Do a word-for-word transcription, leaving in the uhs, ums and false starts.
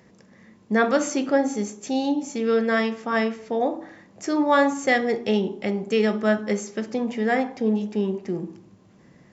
Number Sequence is T zero nine five four two one seven A and date of birth is fifteen July twenty twenty two